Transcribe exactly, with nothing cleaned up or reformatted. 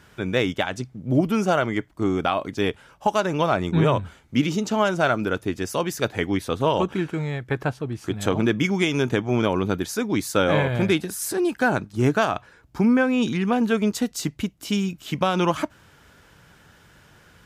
근데 이게 아직 모든 사람에게 그 나 이제 허가된 건 아니고요. 음. 미리 신청한 사람들한테 이제 서비스가 되고 있어서 그것도 일종의 베타 서비스네요. 그렇죠. 근데 미국에 있는 대부분의 언론사들이 쓰고 있어요. 네. 근데 이제 쓰니까 얘가 분명히 일반적인 챗 지피티 기반으로 합